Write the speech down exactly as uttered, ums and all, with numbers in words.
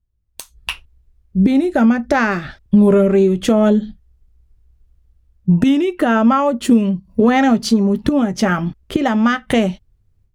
Binika matar ngute oringo col binika ma ocung wene ocimo tung acam ki lamake.